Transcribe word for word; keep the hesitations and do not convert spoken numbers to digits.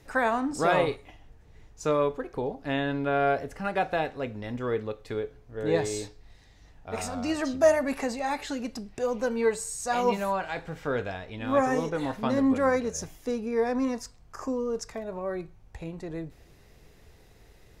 crown. So. Right. So pretty cool, and uh, it's kind of got that like Nendoroid look to it. Very, yes. Uh, these are better because you actually get to build them yourself. And you know what? I prefer that. You know, right. It's a little bit more fun. Nendoroid, it's a figure. I mean, it's cool. It's kind of already painted.